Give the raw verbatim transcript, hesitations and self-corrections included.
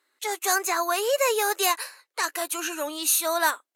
这装甲唯一的优点大概就是容易修了。